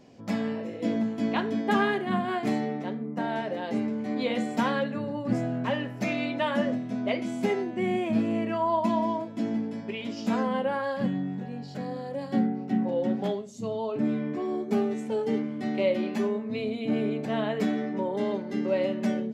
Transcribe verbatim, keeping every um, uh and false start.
Cantarás, cantarás, y esa luz al final del sendero brillará, brillará como un sol, como un sol que ilumina el mundo entero.